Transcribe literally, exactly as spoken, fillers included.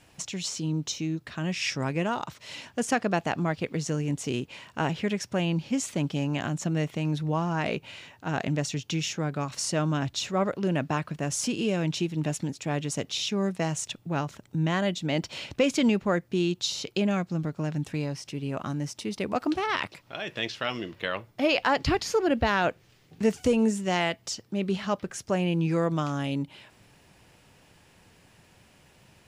investors seem to kind of shrug it off. Let's talk about that market resiliency. Uh, here to explain his thinking on some of the things why uh, investors do shrug off so much. Robert Luna back with us, C E O and Chief Investment Strategist at SureVest Wealth Management, based in Newport Beach, in our Bloomberg eleven thirty studio on this Tuesday. Welcome back. Hi, thanks for having me, Carol. Hey, uh, talk to us a little bit about the things that maybe help explain in your mind